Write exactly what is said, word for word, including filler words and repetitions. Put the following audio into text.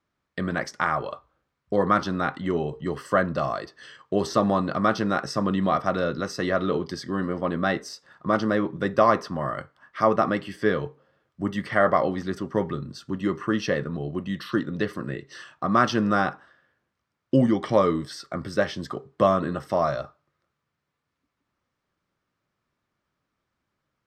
in the next hour. Or imagine that your your friend died, or someone. Imagine that someone you might have had a. Let's say you had a little disagreement with one of your mates. Imagine they they died tomorrow. How would that make you feel? Would you care about all these little problems? Would you appreciate them more? Would you treat them differently? Imagine that all your clothes and possessions got burnt in a fire.